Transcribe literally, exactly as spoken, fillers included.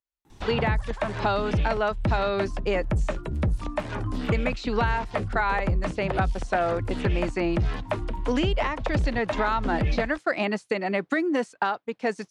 Lead actor from Pose. I love Pose. It's it makes you laugh and cry in the same episode. It's amazing. Lead actress in a drama, Jennifer Aniston. And I bring this up because it's